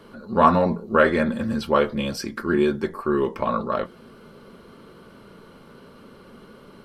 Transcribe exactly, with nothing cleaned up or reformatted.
Ronald Reagan and his wife Nancy greeted the crew upon arrival.